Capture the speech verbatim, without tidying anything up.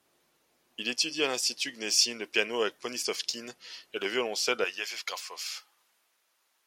Il étudie à l'Institut Gnessine le piano avec Ponizovkine et le violoncelle à Lviv Kraków.